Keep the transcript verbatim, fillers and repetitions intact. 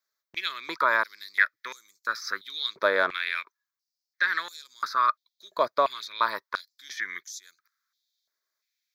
Minä olen Mika Järvinen ja toimin tässä juontajana ja tähän ohjelmaan saa kuka tahansa lähettää kysymyksiä.